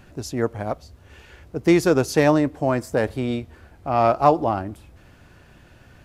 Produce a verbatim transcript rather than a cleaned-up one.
this year perhaps. But these are the salient points that he uh, outlined.